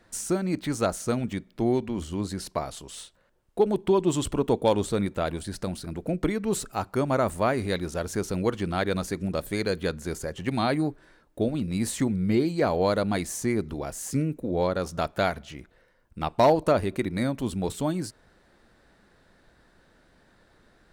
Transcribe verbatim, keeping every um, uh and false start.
Sanitização de todos os espaços. Como todos os protocolos sanitários estão sendo cumpridos, a Câmara vai realizar sessão ordinária na segunda-feira, dia dezessete de maio, com início meia hora mais cedo, às cinco horas da tarde. Na pauta, requerimentos, moções